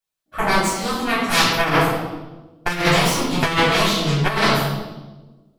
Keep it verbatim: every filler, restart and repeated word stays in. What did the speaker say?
Pronunciation and